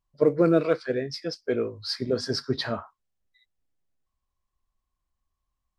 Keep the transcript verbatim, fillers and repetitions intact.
por buenas referencias, pero sí los he escuchado.